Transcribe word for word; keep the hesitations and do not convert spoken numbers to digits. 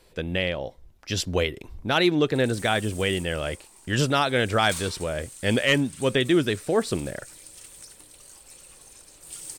the nail, just waiting. Not even looking at his guy, just waiting there like, you're just not going to drive this way. And and what they do is they force him there.